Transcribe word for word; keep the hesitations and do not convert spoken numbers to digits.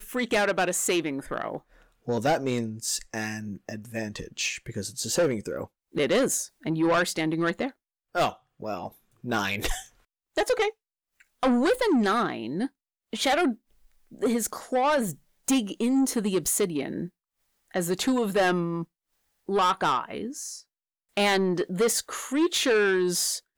freak out about a saving throw. Well, that means an advantage, because it's a saving throw. It is, and you are standing right there. Oh, well, nine. That's okay. With a nine, Shadow, his claws dig into the obsidian as the two of them lock eyes, and this creature's